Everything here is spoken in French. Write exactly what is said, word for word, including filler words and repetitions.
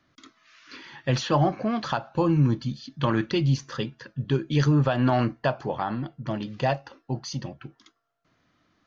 Elle se rencontre à Ponnmutty dans le T-district de Thiruvananthapuram dans les Ghats occidentaux.